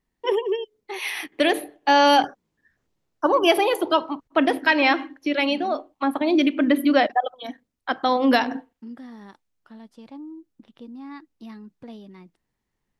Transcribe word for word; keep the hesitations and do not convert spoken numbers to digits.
Terus eh, kamu biasanya suka pedes kan ya? Cireng itu masaknya jadi pedes juga dalamnya atau enggak? Enggak, kalau cireng bikinnya yang plain aja.